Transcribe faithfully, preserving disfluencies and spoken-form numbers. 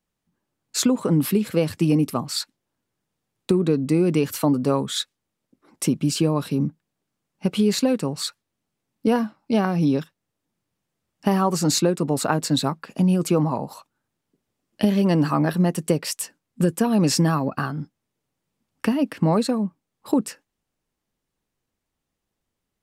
Sloeg een vlieg weg die er niet was. Doe de deur dicht van de doos. Typisch Joachim. Heb je je sleutels? Ja, ja, hier. Hij haalde zijn sleutelbos uit zijn zak en hield die omhoog. Er hing een hanger met de tekst The time is now aan. Kijk, mooi zo. Goed.